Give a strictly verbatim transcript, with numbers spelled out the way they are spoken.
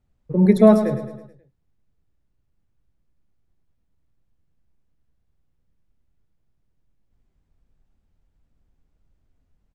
এরকম কিছু আছে?